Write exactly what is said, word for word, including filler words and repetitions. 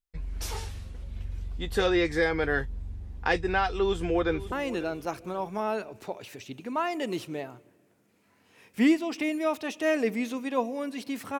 You tell the examiner, I did not lose more than... Gemeinde, dann sagt man auch mal, boah, ich verstehe die Gemeinde nicht mehr. Wieso stehen wir auf der Stelle? Wieso wiederholen sich die Fragen?